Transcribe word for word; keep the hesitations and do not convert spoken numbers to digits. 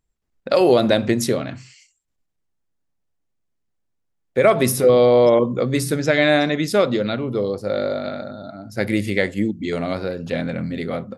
Oh, andai in pensione. Però ho visto, ho visto, mi sa che in un episodio Naruto sa- sacrifica Kyuubi o una cosa del genere, non mi ricordo.